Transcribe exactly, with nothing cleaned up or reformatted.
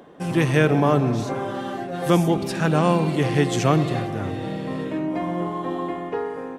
اسیر حرمان و مبتلای هجران گردم.